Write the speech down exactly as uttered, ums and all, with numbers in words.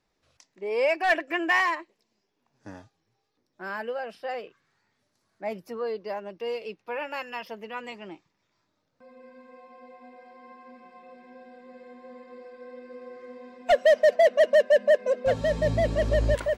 വേഗം എടുക്കണ്ട. നാല് വർഷമായി മരിച്ചു പോയിട്ട്. എന്നിട്ട് ഇപ്പോഴാണ് അന്വേഷണത്തിന് വന്നേക്കണേ.